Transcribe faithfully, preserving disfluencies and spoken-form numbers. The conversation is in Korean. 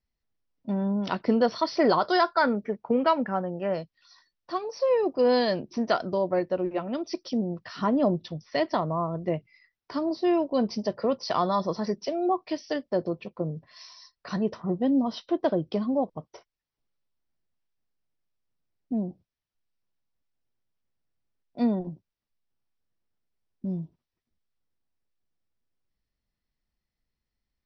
음, 아, 근데 사실 나도 약간 그 공감 가는 게, 탕수육은 진짜 너 말대로 양념치킨 간이 엄청 세잖아. 근데 탕수육은 진짜 그렇지 않아서 사실 찍먹했을 때도 조금 간이 덜 뱄나 싶을 때가 있긴 한 것 같아. 응, 응, 응.